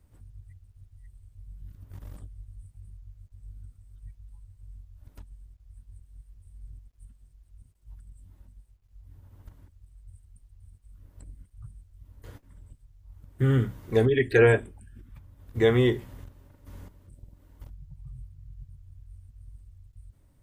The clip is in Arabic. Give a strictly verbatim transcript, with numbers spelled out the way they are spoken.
امم جميل الكلام. جميل.